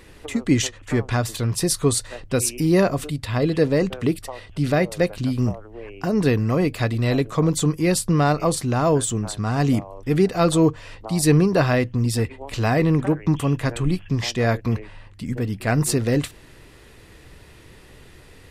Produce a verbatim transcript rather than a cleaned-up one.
Typisch für Papst Franziskus, dass er auf die Teile der Welt blickt, die weit weg liegen. Andere neue Kardinäle kommen zum ersten Mal aus Laos und Mali. Er wird also diese Minderheiten, diese kleinen Gruppen von Katholiken stärken, die über die ganze Welt